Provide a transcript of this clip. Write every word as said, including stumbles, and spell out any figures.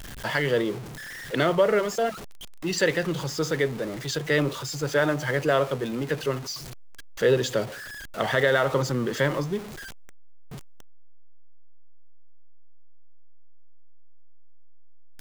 حاجه غريبه. انما بره مثلا في شركات متخصصه جدا، يعني في شركه هي متخصصه فعلا في حاجات ليها علاقه بالميكاترونكس فيقدر يشتغل، او حاجه ليها علاقه مثلا، فاهم قصدي؟